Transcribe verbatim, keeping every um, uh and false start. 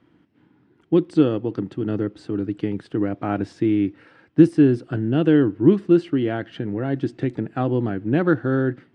What's up? Welcome to another episode of the Gangsta Rap Odyssey. This is another ruthless reaction where I just take an album I've never heard